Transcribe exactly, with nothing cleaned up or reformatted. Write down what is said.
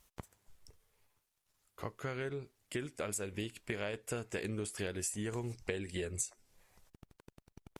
Cockerill gilt als ein Wegbereiter der Industrialisierung Belgiens.